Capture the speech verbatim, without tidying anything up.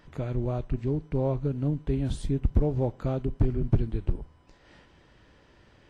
que o ato de outorga não tenha sido provocado pelo empreendedor.